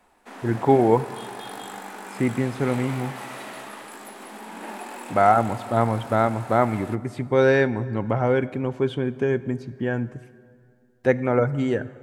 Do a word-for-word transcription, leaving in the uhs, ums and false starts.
El cubo. Sí, pienso lo mismo. Vamos, vamos, vamos, vamos. Yo creo que sí podemos. Nos vas a ver que no fue suerte de principiantes. Tecnología.